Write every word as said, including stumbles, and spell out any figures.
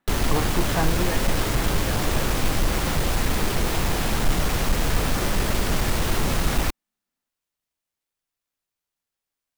gorputz handiak.